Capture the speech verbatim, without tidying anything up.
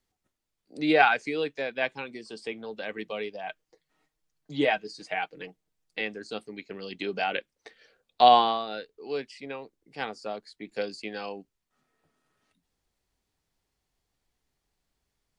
Yeah, I feel like that, that kind of gives a signal to everybody that, yeah, this is happening, and there's nothing we can really do about it. Uh, which, you know, kind of sucks because, you know,